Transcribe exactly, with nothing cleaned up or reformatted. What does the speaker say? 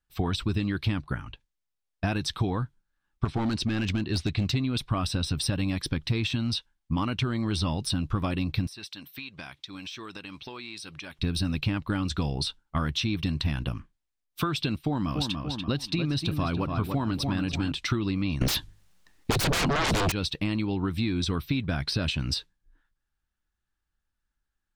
force within your campground. At its core, performance management is the continuous process of setting expectations, monitoring results, and providing consistent feedback to ensure that employees' objectives and the campground's goals are achieved in tandem. First and foremost, foremost let's demystify, let's demystify what performance, what performance management is. truly means. It's about more than just annual reviews or feedback sessions.